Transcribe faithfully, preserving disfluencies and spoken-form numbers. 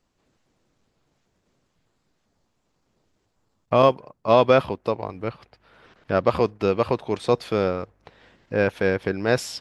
اه اه باخد طبعا باخد. يعني باخد باخد كورسات في آه، في في الماس.